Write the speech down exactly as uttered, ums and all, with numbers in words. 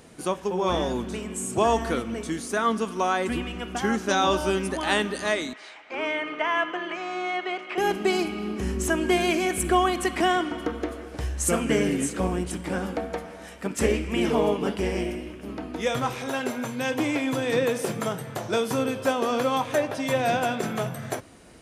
of the world, welcome to Sounds of Light two thousand eight. And I believe it could be, someday it's going to come, someday it's going to come, come take me home again. يا محلى النبي واسمه لو زرت ورحت يمه